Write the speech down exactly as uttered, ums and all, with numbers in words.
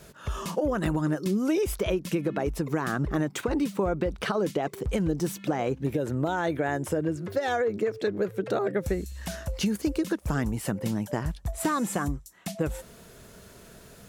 Oh, and I want at least eight gigabytes of RAM and a twenty-four bit color depth in the display because my grandson is very gifted with photography. Do you think you could find me something like that? Samsung, the f-